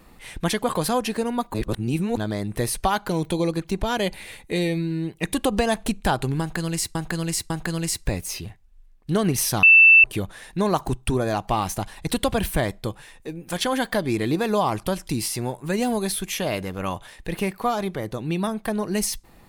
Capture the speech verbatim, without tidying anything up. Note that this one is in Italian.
Ma c'è qualcosa oggi che non mi accorgo. Veramente spaccano tutto quello che ti pare. ehm, È tutto ben acchittato. Mi mancano le, mancano le, mancano le spezie. Non il sale, non la cottura della pasta. È tutto perfetto. eh, Facciamoci a capire, livello alto, altissimo. Vediamo che succede però. Perché qua, ripeto, mi mancano le spezie.